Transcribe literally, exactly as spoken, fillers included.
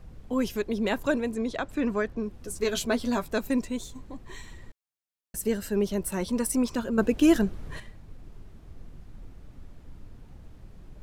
Oh, ich würde mich mehr freuen, wenn Sie mich abfüllen wollten. Das wäre schmeichelhafter, finde ich. Das wäre für mich ein Zeichen, dass Sie mich noch immer begehren.